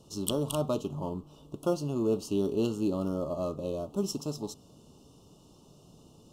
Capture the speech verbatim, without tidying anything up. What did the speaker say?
This is a very high budget home. The person who lives here is the owner of a uh, pretty successful